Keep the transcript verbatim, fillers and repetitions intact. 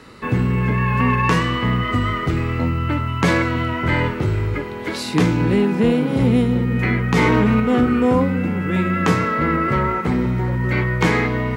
To live in a memory